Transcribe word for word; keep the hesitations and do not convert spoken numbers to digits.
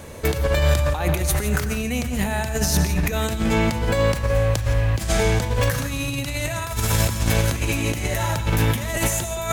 I guess spring cleaning has begun. Clean it up, clean it up, get it sorted.